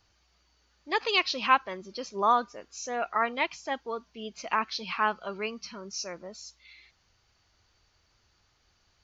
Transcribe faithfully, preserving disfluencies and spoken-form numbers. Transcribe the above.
nothing actually happens, it just logs it. So our next step will be to actually have a ringtone service.